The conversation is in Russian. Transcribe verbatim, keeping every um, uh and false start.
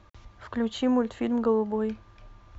включи мультфильм голубой